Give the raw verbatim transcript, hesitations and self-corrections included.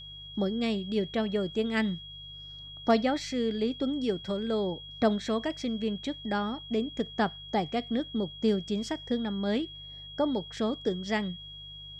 mỗi ngày đều trau dồi tiếng Anh. Phó giáo sư Lý Tuấn Diệu thổ lộ, trong số các sinh viên trước đó đến thực tập tại các nước mục tiêu chính sách thương năm mới, có một số tưởng rằng